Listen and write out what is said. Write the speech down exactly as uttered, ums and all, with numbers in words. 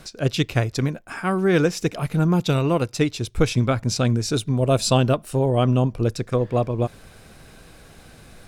educate. I mean, how realistic? I can imagine a lot of teachers pushing back and saying, this isn't what I've signed up for, I'm non-political, blah, blah, blah.